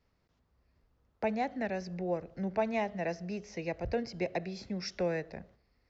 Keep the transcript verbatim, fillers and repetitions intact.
понятно разбор ну понятно разбиться я потом тебе объясню что это